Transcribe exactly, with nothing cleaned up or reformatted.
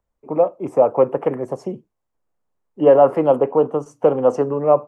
película y se da cuenta que él no es así. Y él al final de cuentas termina siendo una